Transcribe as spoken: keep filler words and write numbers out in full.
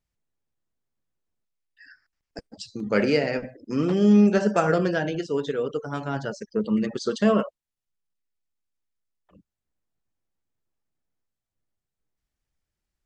अच्छा, बढ़िया है। हम्म वैसे पहाड़ों में जाने की सोच रहे हो तो कहाँ कहाँ जा सकते हो, तुमने कुछ सोचा है और?